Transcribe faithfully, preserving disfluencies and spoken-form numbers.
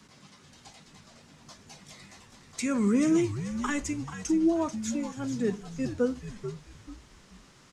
Do you really? I think two or three hundred people.